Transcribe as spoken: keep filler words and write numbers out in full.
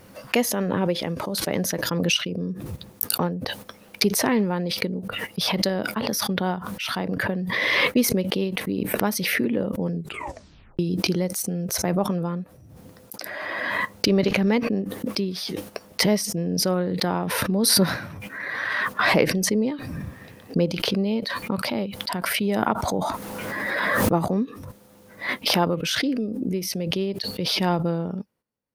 Gestern habe ich einen Post bei Instagram geschrieben und die Zahlen waren nicht genug. Ich hätte alles runterschreiben können, wie es mir geht, wie, was ich fühle und wie die letzten zwei Wochen waren. Die Medikamente, die ich testen soll, darf, muss, helfen sie mir? Medikinet, okay, Tag vier, Abbruch. Warum? Ich habe beschrieben, wie es mir geht. Ich habe